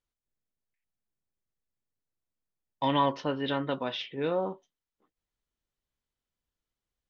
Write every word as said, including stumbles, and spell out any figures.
on altı Haziran'da başlıyor.